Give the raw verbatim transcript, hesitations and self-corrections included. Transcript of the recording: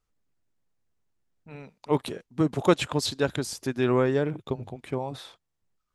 Hmm, ok. Mais pourquoi tu considères que c'était déloyal comme concurrence?